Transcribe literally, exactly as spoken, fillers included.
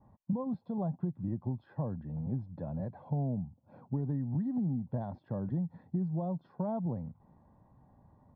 Most electric vehicle charging is done at home. Where they really need fast charging is while traveling.